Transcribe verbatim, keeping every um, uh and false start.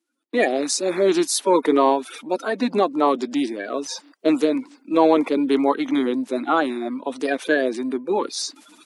Yes, I heard it spoken of, but I did not know the details. And then, no one can be more ignorant than I am of the affairs in the Bourse.